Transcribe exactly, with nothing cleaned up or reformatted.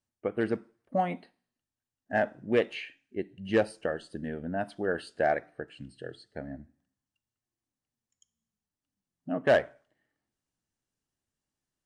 but there's a point at which it just starts to move, and that's where static friction starts to come in. Okay.